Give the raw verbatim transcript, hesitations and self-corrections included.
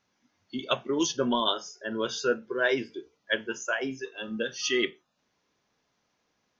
He approached Mars and was surprised at the size and the shape.